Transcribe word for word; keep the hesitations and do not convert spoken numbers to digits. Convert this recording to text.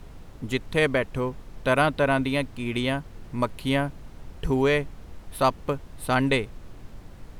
ਜਿੱਥੇ ਬੈਠੋ ਤਰ੍ਹਾਂ ਤਰ੍ਹਾਂ ਦੀਆਂ ਕੀੜੀਆਂ, ਮੱਖੀਆਂ, ਠੂਏ, ਸੱਪ, ਸਾਂਢੇ.